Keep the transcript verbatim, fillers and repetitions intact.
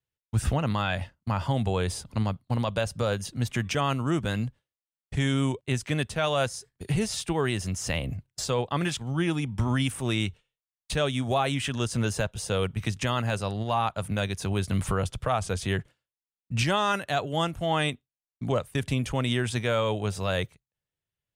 with one of my my homeboys, one of my one of my best buds, Mister John Rubin, who is going to tell us, his story is insane. So I'm going to just really briefly tell you why you should listen to this episode, because John has a lot of nuggets of wisdom for us to process here. John, at one point, what, fifteen, twenty years ago, was like,